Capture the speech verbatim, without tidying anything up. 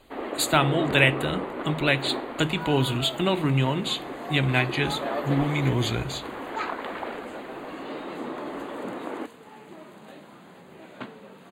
Està molt dreta, amb plecs adiposos en els ronyons i amb natges voluminoses.